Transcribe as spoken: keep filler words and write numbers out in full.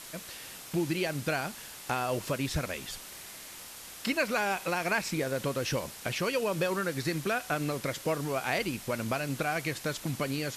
podria entrar a oferir serveis. Quina és la, la gràcia de tot això? Això ja ho vam veure un exemple en el transport aeri, quan van entrar aquestes companyies